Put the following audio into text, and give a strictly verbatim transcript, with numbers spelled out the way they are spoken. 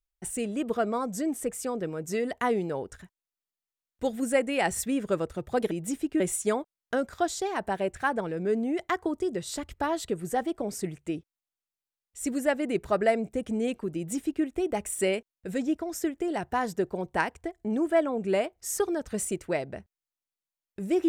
passer librement d'une section de module à une autre. Pour vous aider à suivre votre progrès des difficultés, un crochet apparaîtra dans le menu à côté de chaque page que vous avez consultée. Si vous avez des problèmes techniques ou des difficultés d'accès, veuillez consulter la page de contact, nouvel onglet, sur notre site Web. Vérifiez